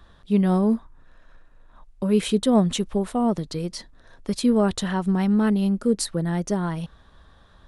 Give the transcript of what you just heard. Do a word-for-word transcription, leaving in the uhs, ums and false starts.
you know, or if you don't, your poor father did, that you are to have my money and goods when I die.